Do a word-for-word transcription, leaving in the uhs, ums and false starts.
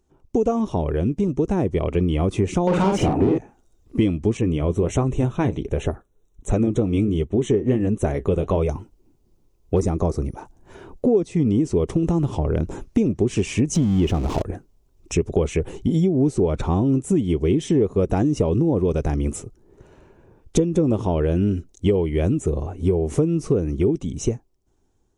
不当好人并不代表着你要去烧杀抢掠，并不是你要做伤天害理的事儿，才能证明你不是任人宰割的羔羊。我想告诉你们，过去你所充当的好人，并不是实际意义上的好人，只不过是一无所长、自以为是和胆小懦弱的代名词。真正的好人有原则、有分寸、有底线。